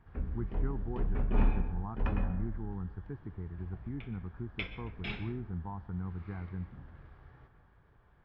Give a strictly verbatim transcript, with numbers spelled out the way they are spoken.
which Joe Boyd described as melodically unusual and sophisticated, is a fusion of acoustic folk with blues and bossa nova jazz influence.